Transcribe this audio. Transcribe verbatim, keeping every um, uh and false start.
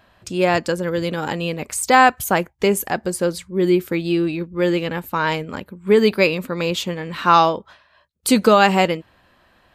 Dia doesn't really know any next steps. Like, this episode's really for you. You're really gonna find like really great information on how to go ahead and